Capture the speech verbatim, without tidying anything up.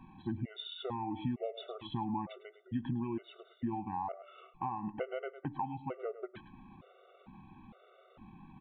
And he is so, he loves her so much. You can really sort of feel that. Um, and then it's, it's almost like a,